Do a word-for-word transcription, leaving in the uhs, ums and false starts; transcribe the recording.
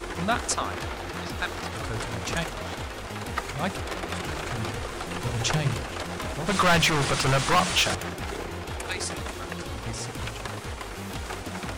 From that time, his active coating changed. Like a change. Not a gradual but an abrupt change. Basically, his signature.